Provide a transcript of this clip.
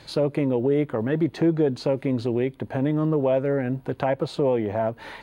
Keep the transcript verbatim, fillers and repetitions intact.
soaking a week, or maybe two good soakings a week, depending on the weather and the type of soil you have.